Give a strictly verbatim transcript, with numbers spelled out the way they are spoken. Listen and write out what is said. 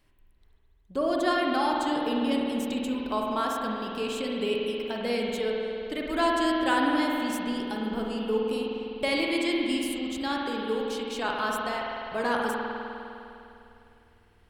दो ज्हार नौ च Indian institute of mass communication दे इक अध्ययन च त्रिपुरा च त्रानुए फीसदी अनुभवी लोकें टेलीविजन गी सूचना ते लोक शिक्षा आस्तै बड़ा